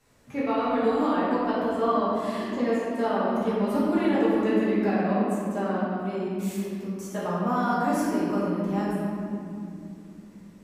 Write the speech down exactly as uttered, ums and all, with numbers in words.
그 마음을 너무 알 것 같아서 제가 진짜 어떻게 뭐 선물이라도 보내드릴까요? 진짜 우리 또 진짜 막막할 수도 있거든요, 대학